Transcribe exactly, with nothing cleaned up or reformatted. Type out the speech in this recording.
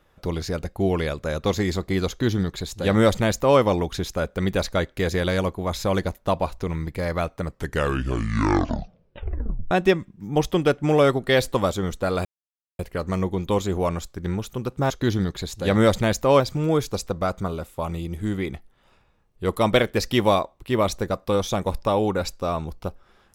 tuli sieltä kuulijalta, ja tosi iso kiitos kysymyksestä, ja myös näistä oivalluksista, että mitäs kaikkea siellä elokuvassa olikaan tapahtunut, mikä ei välttämättä käy ihan järkeä. Mä en tiedä, musta tuntuu, että mulla on joku kestoväsymys tällä hetkellä, että mä nukun tosi huonosti, niin musta tuntuu, että mä kysymyksestä, ja myös näistä oivalluksista muista sitä Batman-leffaa niin hyvin, joka on periaatteessa kiva, kiva sitten katsoa jossain kohtaa uudestaan, mutta